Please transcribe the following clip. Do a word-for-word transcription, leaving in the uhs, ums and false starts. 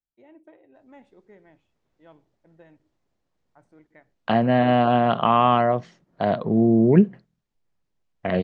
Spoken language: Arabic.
يعني ف... لا ماشي اوكي ماشي، يلا ابدأ انت. عايز تقول كام؟ انا اعرف اقول